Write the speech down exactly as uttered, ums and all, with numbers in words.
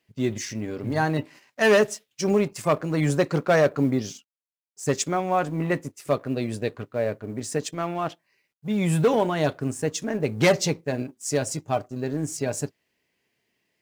diye düşünüyorum. Yani evet, Cumhur İttifakı'nda yüzde kırka yakın bir seçmen var. Millet İttifakı'nda yüzde kırka yakın bir seçmen var. Bir yüzde ona yakın seçmen de gerçekten siyasi partilerin siyaset